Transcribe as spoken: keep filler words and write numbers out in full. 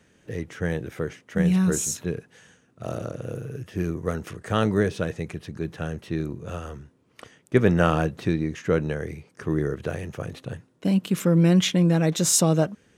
a trans, the first trans yes. person to uh, to run for Congress. I think it's a good time to um, give a nod to the extraordinary career of Dianne Feinstein. Thank you for mentioning that. I just saw that